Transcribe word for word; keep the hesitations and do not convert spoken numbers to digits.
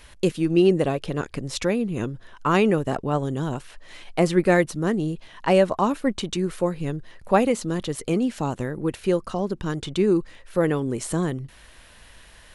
If you mean that I cannot constrain him, I know that well enough. As regards money, I have offered to do for him quite as much as any father would feel called upon to do for an only son.